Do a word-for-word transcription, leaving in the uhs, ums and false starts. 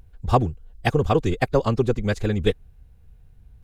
ভাবুন, এখনো ভারতে একটাও আন্তর্জাতিক ম্যাচ খেলেনি ব্রেট।